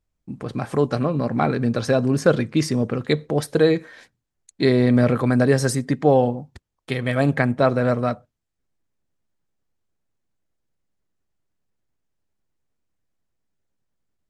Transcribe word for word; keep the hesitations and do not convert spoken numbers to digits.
pues más frutas, ¿no? Normal, mientras sea dulce, riquísimo, pero ¿qué postre eh, me recomendarías así tipo que me va a encantar de verdad?